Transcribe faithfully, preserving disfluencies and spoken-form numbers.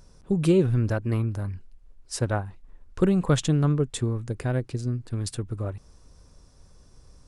Who gave him that name then? Said I, putting question number two of the catechism to Mister Peggotty.